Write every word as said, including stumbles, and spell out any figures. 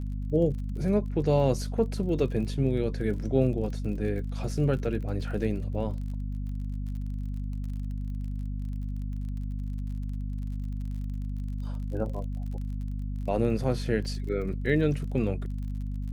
어 생각보다 스쿼트보다 벤치 무게가 되게 무거운 것 같은데 가슴 발달이 많이 잘 돼 있나 봐. 대단하다. 나는 사실 지금 일 년 조금 넘게